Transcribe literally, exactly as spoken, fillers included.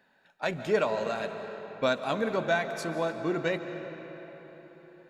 I get all that, but I'm gonna go back to what Buddha Baker